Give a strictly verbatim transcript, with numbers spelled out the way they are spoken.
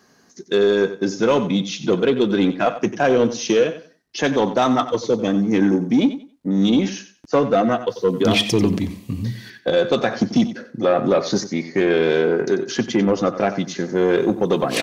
y, zrobić dobrego drinka, pytając się, czego dana osoba nie lubi, niż co dana osoba niż to lubi. Mhm. To taki tip dla, dla wszystkich. Szybciej można trafić w upodobania.